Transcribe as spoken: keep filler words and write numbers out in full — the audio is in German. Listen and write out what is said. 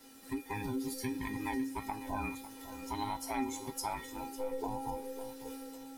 sind keine Systemelemente verdammt, sondern als eine Bezeichnung.